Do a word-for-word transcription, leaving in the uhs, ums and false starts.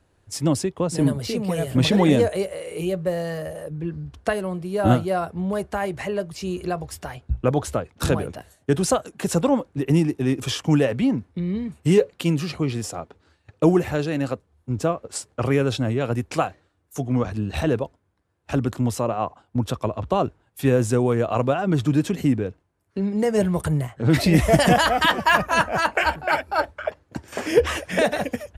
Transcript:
سينو سي كوا سي ماشي مويان ماشي مويان هي هي بالتايلانديه آه. هي موي تاي بحال قلتي لا بوكس تاي لا بوكس تاي تري بيان يا تو سا كتهضروا يعني فاش تكونوا لاعبين هي كاين جوج حوايج اللي صعاب. اول حاجه يعني غد انت الرياضه شنو هي غادي تطلع فوق من واحد الحلبه حلبه المصارعه ملتقى الابطال فيها زوايا اربعه مشدوده الحبال النمر المقنع فهمتي